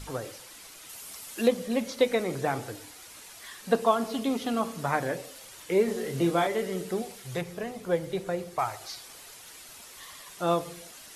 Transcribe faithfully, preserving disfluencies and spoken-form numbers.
wise. Let, let's take an example. The Constitution of Bharat is divided into different twenty-five parts. Uh,